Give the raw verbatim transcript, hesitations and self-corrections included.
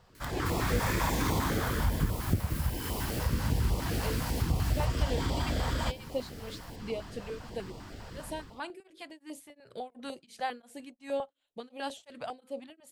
Kaç sene önce bir ülkeye taşınmıştık diye hatırlıyorum tabii. Ya sen hangi ülkedesin? Orada işler nasıl gidiyor? Bana biraz şöyle bir anlatabilir misin?